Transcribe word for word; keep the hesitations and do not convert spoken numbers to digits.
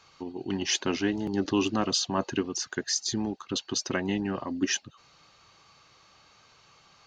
уничтожения не должна рассматриваться как стимул к распространению обычных